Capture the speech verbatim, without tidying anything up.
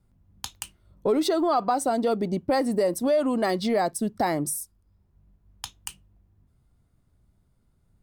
Olusegun Obasanjo be the president wey rule Nigeria two times.